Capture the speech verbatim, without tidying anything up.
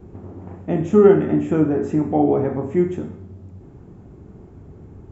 and children ensure that Singapore will have a future